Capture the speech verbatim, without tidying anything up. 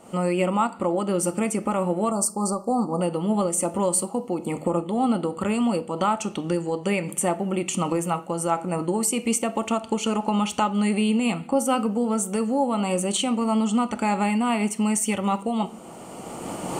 Єрмак проводив закриті переговори з Козаком. Вони домовилися про сухопутні кордони до Криму і подачу туди води. Це публічно визнав Козак невдовзі після початку широкомасштабної війни. Козак був здивований, зачем була нужна така війна, ведь ми з Єрмаком